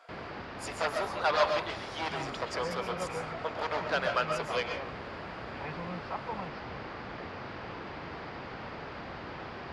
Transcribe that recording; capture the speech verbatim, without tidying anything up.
Sie versuchen aber auch wirklich jede Situation zu nutzen, um Produkte an den Mann zu bringen.